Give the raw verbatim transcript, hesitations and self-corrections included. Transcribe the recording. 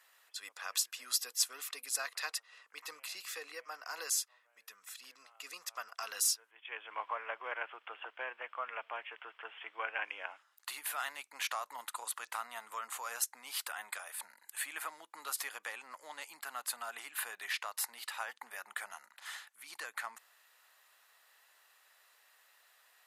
So wie Papst Pius der Zwölfte gesagt hat, mit dem Krieg verliert man alles, mit dem Frieden gewinnt man alles. Die Vereinigten Staaten und Großbritannien wollen vorerst nicht eingreifen. Viele vermuten, dass die Rebellen ohne internationale Hilfe die Stadt nicht halten werden können. Wie der Kampf